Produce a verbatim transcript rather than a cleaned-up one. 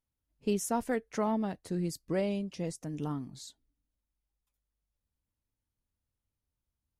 He suffered trauma to his brain, chest and lungs.